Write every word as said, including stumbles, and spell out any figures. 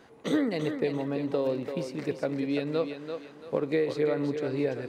en este momento difícil que están viviendo, porque llevan muchos días de